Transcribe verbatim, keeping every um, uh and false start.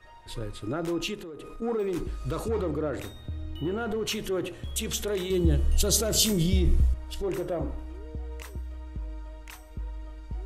Надо учитывать уровень доходов граждан. Не надо учитывать тип строения, состав семьи, сколько там